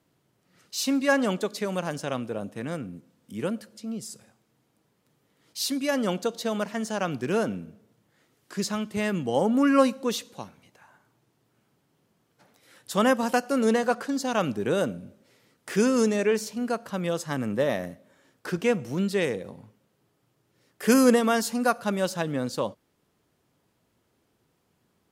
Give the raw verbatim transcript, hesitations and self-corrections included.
신비한 영적 체험을 한 사람들한테는 이런 특징이 있어요. 신비한 영적 체험을 한 사람들은 그 상태에 머물러 있고 싶어 합니다. 전에 받았던 은혜가 큰 사람들은 그 은혜를 생각하며 사는데 그게 문제예요. 그 은혜만 생각하며 살면서